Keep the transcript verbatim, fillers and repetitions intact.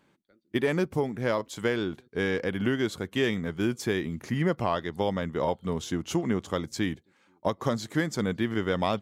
Et andet punkt herop til valget øh, er det lykkedes regeringen at vedtage en klimapakke, hvor man vil opnå C O to neutralitet, og konsekvenserne det vil være meget